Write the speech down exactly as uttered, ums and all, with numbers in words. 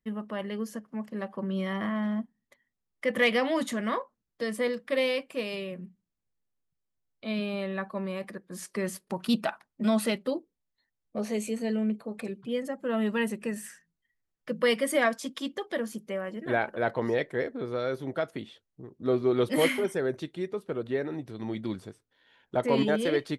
Mi papá a él le gusta como que la comida que traiga mucho, ¿no? Entonces él cree que eh, la comida que, pues, que es poquita. No sé tú, no sé si es el único que él piensa, pero a mí me parece que es, que puede que sea chiquito, pero sí te va a llenar. La, la comida de crepe, o sea, es un catfish. Los, los postres se ven chiquitos, pero llenan y son muy dulces. La comida se ve Sí,